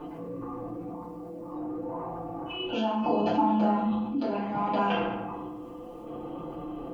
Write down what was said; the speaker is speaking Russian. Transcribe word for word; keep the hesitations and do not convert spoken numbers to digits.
Жан-Клод Ван Дамм, «Двойной удар».